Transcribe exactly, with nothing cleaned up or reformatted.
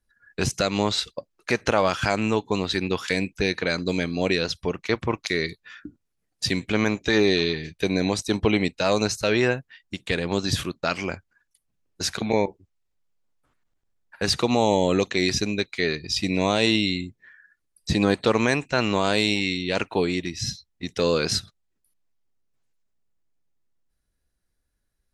Estamos que trabajando, conociendo gente, creando memorias. ¿Por qué? Porque simplemente tenemos tiempo limitado en esta vida y queremos disfrutarla. Es como, es como lo que dicen de que si no hay, si no hay tormenta, no hay arco iris y todo eso.